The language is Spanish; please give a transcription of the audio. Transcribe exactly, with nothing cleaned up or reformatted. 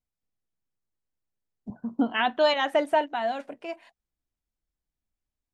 Ah, tú eras El Salvador, porque